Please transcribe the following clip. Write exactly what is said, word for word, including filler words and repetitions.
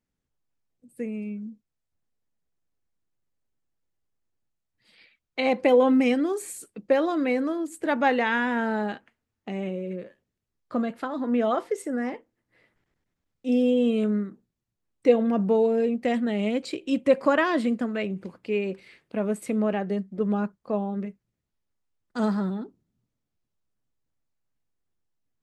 Sim. É, pelo menos, pelo menos trabalhar, é, como é que fala? Home office, né? E ter uma boa internet e ter coragem também, porque para você morar dentro de uma Kombi. Aham.